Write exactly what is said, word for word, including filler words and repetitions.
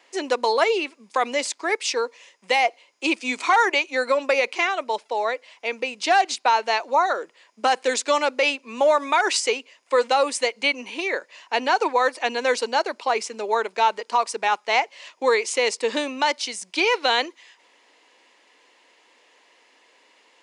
reason to believe from this scripture that if you've heard it, you're going to be accountable for it and be judged by that word. But there's going to be more mercy for those that didn't hear. In other words, and then there's another place in the Word of God that talks about that, where it says, to whom much is given,